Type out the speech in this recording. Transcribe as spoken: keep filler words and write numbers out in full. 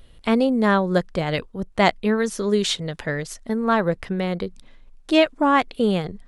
Annie now looked at it with that irresolution of hers, and Lyra commanded, "Get right in."